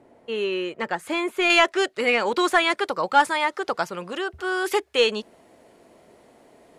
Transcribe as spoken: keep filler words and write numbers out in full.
なんか先生役って、ね、お父さん役とかお母さん役とかそのグループ設定に